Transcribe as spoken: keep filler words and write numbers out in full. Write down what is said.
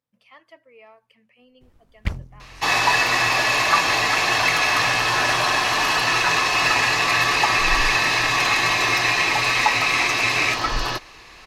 in Cantabria campaigning against the Basques.